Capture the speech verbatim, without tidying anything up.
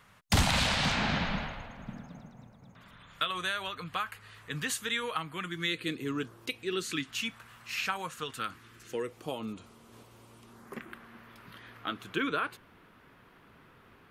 Hello there, welcome back. In this video I'm going to be making a ridiculously cheap shower filter for a pond. And to do that,